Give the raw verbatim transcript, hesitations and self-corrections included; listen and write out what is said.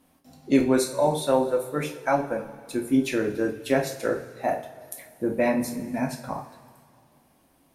It was also the first album to feature the Jester Head, the band's mascot.